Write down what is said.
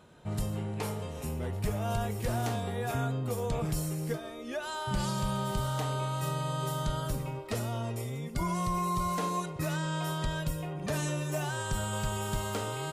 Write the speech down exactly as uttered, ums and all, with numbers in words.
Bagaikan aku kayang kalimutan